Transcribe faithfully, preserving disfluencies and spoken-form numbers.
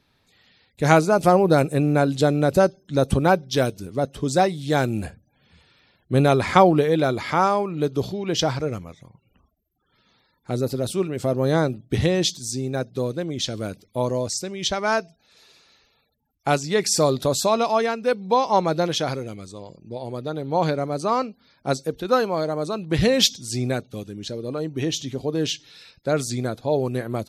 که حضرت فرمودن ان الجنت لتنجد و تزین من الحول الی الحول لدخول شهر رمضان. حضرت رسول میفرمایند بهشت زینت داده می شود، آراسته می شود از یک سال تا سال آینده با آمدن شهر رمضان. با آمدن ماه رمضان، از ابتدای ماه رمضان بهشت زینت داده می شود. حالا این بهشتی که خودش در زینت ها و نعمت